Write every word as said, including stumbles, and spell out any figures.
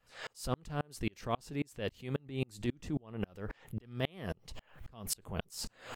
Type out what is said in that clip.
Sometimes the atrocities that human beings do to one another demand consequence.